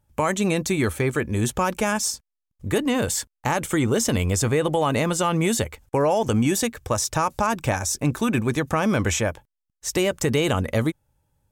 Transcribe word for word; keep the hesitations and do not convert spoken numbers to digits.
Barging into your favorite news podcasts? Good news. Ad-free listening is available on Amazon Music for all the music plus top podcasts included with your Prime membership. Stay up to date on every...